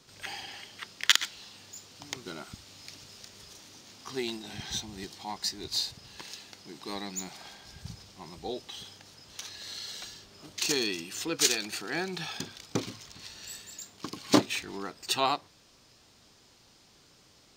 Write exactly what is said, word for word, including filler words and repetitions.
We're going to clean some of the epoxy that's we've got on the on the bolt. Okay, flip it end for end. Make sure we're at the top.